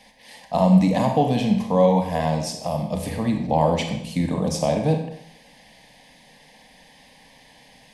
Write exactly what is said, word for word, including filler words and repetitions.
Um, the Apple Vision Pro has um, a very large computer inside of it.